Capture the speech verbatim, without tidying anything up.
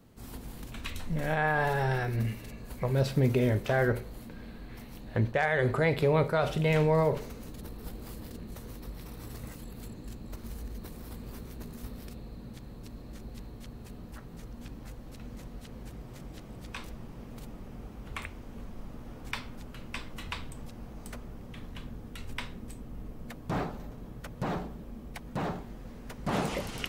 Ah, don't mess with me again. I'm tired of, I'm tired and cranky and went across the damn world.